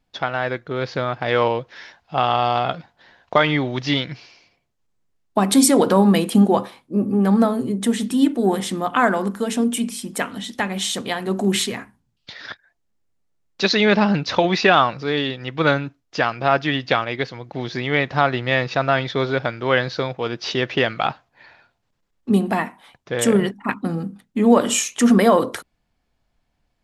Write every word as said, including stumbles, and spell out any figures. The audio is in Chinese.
传来的歌声，还有啊、关于无尽。哇，这些我都没听过，你你能不能就是第一部什么二楼的歌声，具体讲的是大概是什么样一个故事呀？就是因为它很抽象，所以你不能讲它具体讲了一个什么故事，因为它里面相当于说是很多人生活的切片吧。明白，就对。是他，嗯，如果是就是没有